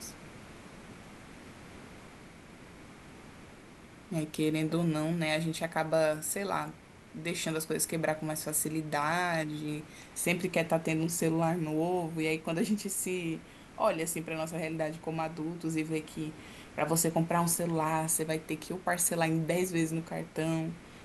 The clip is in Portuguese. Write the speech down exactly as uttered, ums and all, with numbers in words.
É, querendo ou não, né, a gente acaba, sei lá, deixando as coisas quebrar com mais facilidade, sempre quer estar tendo um celular novo, e aí quando a gente se olha assim para nossa realidade como adultos e vê que para você comprar um celular, você vai ter que ou parcelar em dez vezes no cartão,